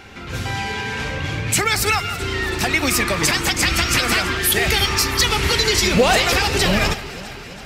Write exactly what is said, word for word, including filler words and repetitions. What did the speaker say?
출발했습니다. 달리고 있을 겁니다. 장상 장상 장상. 손가락 진짜 바쁘거든요 지금. 뭐?